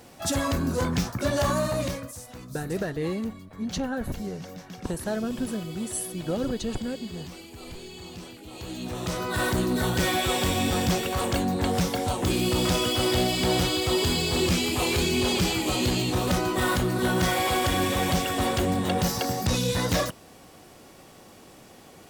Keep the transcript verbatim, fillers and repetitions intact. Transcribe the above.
بله بله، این چه حرفیه؟ پسر من تو زندگی سیگار به چشم ندیده.